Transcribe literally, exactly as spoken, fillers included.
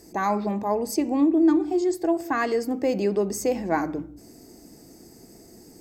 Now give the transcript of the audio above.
Tal João Paulo segundo não registrou falhas no período observado.